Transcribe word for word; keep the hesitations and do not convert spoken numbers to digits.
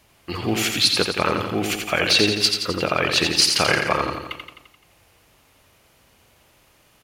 Bahnhof ist der Bahnhof Alsenz an der Alsenztalbahn.